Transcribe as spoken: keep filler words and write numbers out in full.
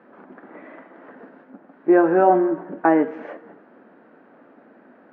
Wir hören als